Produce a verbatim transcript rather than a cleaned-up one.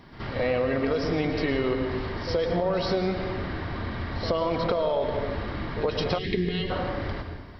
And we're going to be listening to Seth Morrison. Song's called What You Talking About?